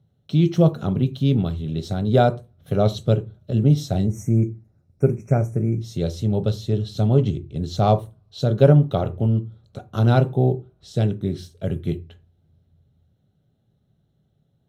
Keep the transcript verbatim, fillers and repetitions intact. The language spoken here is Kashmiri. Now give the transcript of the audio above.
کی چھُ اکھ امریکی ماہر لسانیات، فلاسفر، علمی سائنسی ترک شاستری، سیاسی مبصر، سمٲجی انصاف، سرگرم کارکُن تہٕ انارکو سینڈکلسٹ ایڈووکیٹ۔